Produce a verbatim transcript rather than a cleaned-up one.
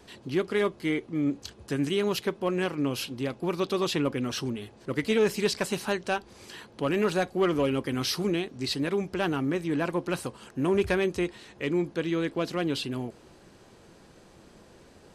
Yo creo que mmm, tendríamos que ponernos de acuerdo todos en lo que nos une. Lo que quiero decir es que hace falta ponernos de acuerdo en lo que nos une, diseñar un plan a medio y largo plazo, no únicamente en un periodo de cuatro años, sino